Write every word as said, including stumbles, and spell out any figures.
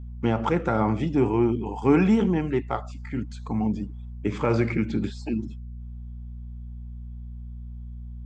Mais après, tu as envie de re- relire même les parties cultes, comme on dit, les phrases cultes de Snoop.